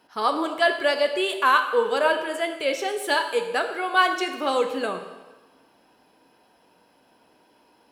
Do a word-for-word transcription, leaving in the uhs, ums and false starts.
हम हुनकर प्रगति आ ओवरऑल प्रेजेंटेशनसँ एकदम रोमांचित भऽ उठलहुँ।